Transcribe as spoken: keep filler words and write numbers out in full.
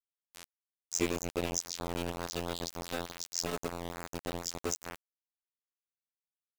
Si las diferencias son mínimas en los resultados, solo con una diferencia basta.